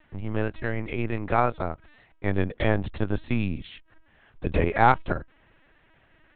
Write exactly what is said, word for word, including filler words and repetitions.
and humanitarian aid in Gaza and an end to the siege. The day after,